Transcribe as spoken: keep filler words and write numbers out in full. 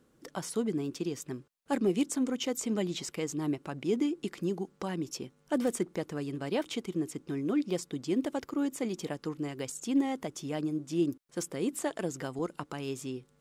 особенно интересным. Армавирцам вручат символическое знамя Победы и книгу памяти. А двадцать пятого января в четырнадцать ноль ноль для студентов откроется литературная гостиная «Татьянин день». Состоится разговор о поэзии.